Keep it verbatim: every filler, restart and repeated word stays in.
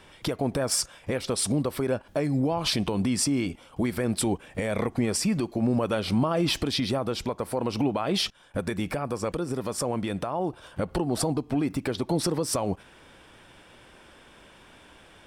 que acontece esta segunda-feira em Washington, D C. O evento é reconhecido como uma das mais prestigiadas plataformas globais dedicadas à preservação ambiental, à promoção de políticas de conservação